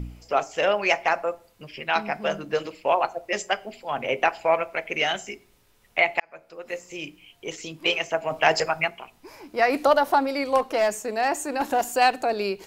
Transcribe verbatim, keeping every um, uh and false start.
situação e acaba, no final, uhum. acabando dando fome. A criança está com fome, aí dá fome para a criança e aí acaba todo esse, esse empenho, essa vontade de amamentar. E aí toda a família enlouquece, né? Se não dá certo ali.